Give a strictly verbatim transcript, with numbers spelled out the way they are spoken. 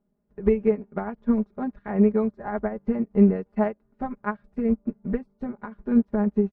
wegen Wartungs- und Reinigungsarbeiten in der Zeit vom achtzehnten bis zum achtundzwanzigsten